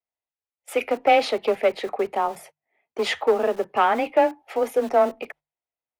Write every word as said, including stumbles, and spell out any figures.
Secapescha ch'jeu fetsch quitaus, discurrer da panica fuss denton